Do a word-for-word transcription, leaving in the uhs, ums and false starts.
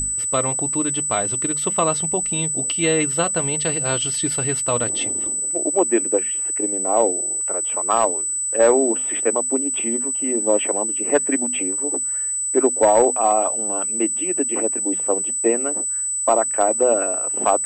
para uma cultura de paz. Eu queria que o senhor falasse um pouquinho o que é exatamente a, a justiça restaurativa. O modelo da justiça criminal tradicional é o sistema punitivo que nós chamamos de retributivo, pelo qual há uma medida de retribuição de pena para cada fato